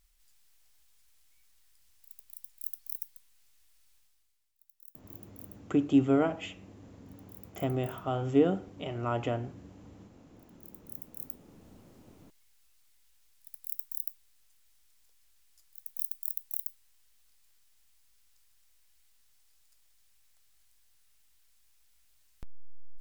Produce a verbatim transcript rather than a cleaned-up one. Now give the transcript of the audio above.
Pritiviraj Thamizhavel and Rajan